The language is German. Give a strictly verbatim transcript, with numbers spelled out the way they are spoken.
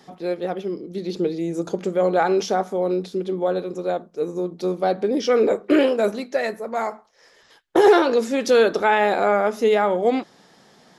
Wie, hab ich, wie ich mir diese Kryptowährung da anschaffe und mit dem Wallet und so, da, also so weit bin ich schon. Das, das liegt da jetzt aber gefühlte drei, äh, vier Jahre rum.